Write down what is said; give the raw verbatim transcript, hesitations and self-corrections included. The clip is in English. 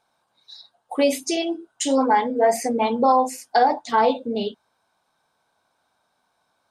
Christine Truman was a member of a tight-knit